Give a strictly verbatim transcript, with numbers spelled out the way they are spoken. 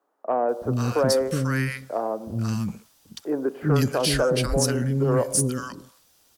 uh, to uh, pray, to pray um, um, in the church, in the on, church Saturday on Saturday mornings. There are,